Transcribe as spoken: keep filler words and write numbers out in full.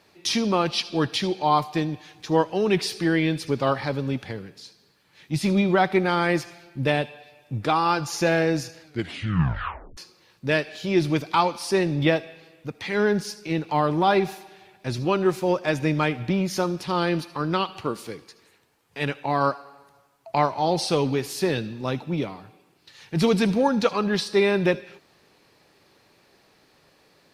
too much or too often to our own experience with our heavenly parents. You see, we recognize that God says that he, that he is without sin, yet the parents in our life, as wonderful as they might be sometimes, are not perfect and are, are also with sin like we are. And so it's important to understand that